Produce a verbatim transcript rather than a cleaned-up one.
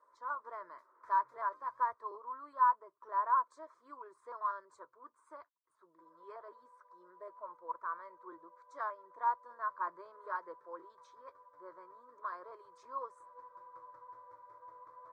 cea vreme, Catre atacatorului a declarat că fiul său a început să, sublinierei, schimbe comportamentul după ce a intrat în Academia de Poliție, devenind mai religios.